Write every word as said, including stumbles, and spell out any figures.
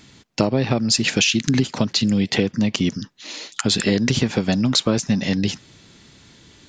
Dabei haben sich verschiedentlich Kontinuitäten ergeben, also ähnliche Verwendungsweisen in ähnlichen